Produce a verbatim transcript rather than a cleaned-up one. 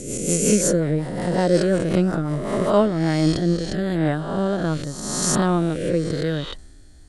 Easily, I had to deal with income online and, and all about it. Now I'm free to do it.